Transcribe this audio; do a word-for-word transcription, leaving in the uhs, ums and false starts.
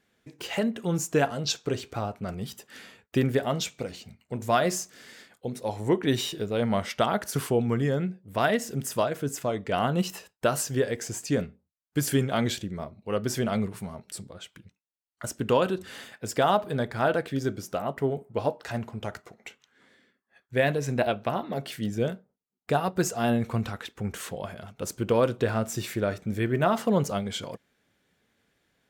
Kennt uns der Ansprechpartner nicht, den wir ansprechen und weiß, um es auch wirklich, sage ich mal, stark zu formulieren, weiß im Zweifelsfall gar nicht, dass wir existieren, bis wir ihn angeschrieben haben oder bis wir ihn angerufen haben zum Beispiel. Das bedeutet, es gab in der Kaltakquise bis dato überhaupt keinen Kontaktpunkt. Während es in der Warmakquise gab es einen Kontaktpunkt vorher. Das bedeutet, der hat sich vielleicht ein Webinar von uns angeschaut.